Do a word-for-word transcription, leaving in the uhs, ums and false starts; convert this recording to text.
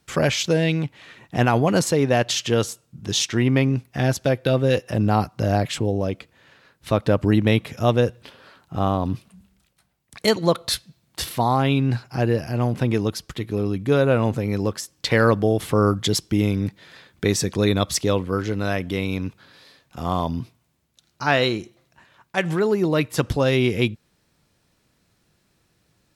fresh thing. And I want to say that's just the streaming aspect of it and not the actual like fucked up remake of it. Um, it looked fine. I, I don't think it looks particularly good. I don't think it looks terrible for just being basically an upscaled version of that game. Um, I, I'd really like to play a